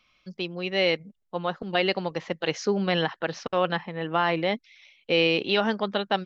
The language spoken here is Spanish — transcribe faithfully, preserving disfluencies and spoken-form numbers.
y muy de, como es un baile como que se presumen las personas en el baile, eh, y vas a encontrar también